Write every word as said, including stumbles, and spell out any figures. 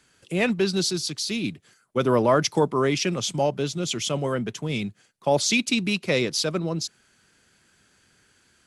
And businesses succeed. Whether a large corporation, a small business, or somewhere in between, call C T B K at seven one six